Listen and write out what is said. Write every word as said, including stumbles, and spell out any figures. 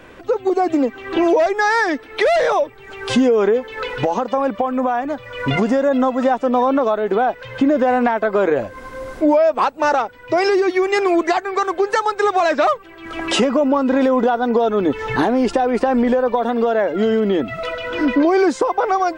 तो बुझा दिने होइन ए के हो के हो रे भर्खर तपाईले पढ्नु भयो हैन बुझेर नबुझे जस्तो नगर्नु घरैट भए किन धेरै नाटक गरेर ओए भात मारा तैले यो युनियन उद्घाटन गर्नु कुन चाहिँ मन्त्रीले बोलाइछ केको मन्त्रीले उद्घाटन गर्नु नि हामी स्टाफ स्टाफ मिलेर गठन गरे यो युनियन मैले सपनामा